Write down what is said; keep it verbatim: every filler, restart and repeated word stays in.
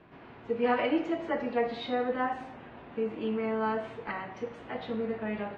So if you have any tips that you'd like to share with us, please email us at tips at show me the curry dot com.